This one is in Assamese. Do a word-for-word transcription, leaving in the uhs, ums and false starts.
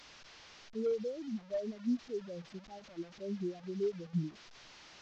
ৰ'দৰ ভাগৰ লাগি সেই গছজোপাৰ তলতে জিৰাবলৈ বহিলোঁ।